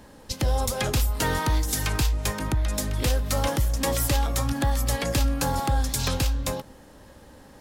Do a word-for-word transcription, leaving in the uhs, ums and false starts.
Чтобы узнать, любовь на все у нас только ночь.